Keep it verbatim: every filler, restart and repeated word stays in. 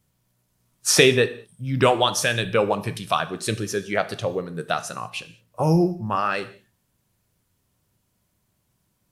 say that you don't want Senate Bill one fifty-five, which simply says you have to tell women that that's an option. Oh my